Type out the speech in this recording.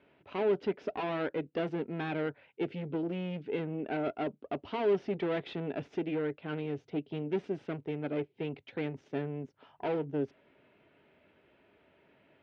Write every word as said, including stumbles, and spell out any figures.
politics are. It doesn't matter if you believe in a, a, a policy direction a city or a county is taking. This is something that I think transcends all of those